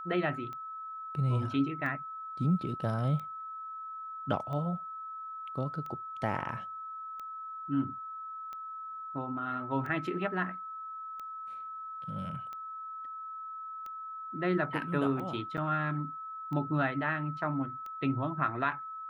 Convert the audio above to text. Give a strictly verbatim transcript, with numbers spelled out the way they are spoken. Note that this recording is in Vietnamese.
Đây là gì? Cái này Gồm chín chữ cái. chín chữ cái. Đỏ, có cái cục tạ. Ừ. Gồm uh, gồm hai chữ ghép lại. Ừ. Đây là cụm từ chỉ cho một người đang trong một tình huống hoảng loạn.